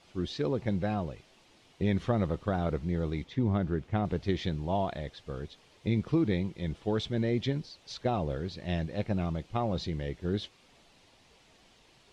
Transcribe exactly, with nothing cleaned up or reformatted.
through Silicon Valley in front of a crowd of nearly two hundred competition law experts, including enforcement agents, scholars, and economic policymakers.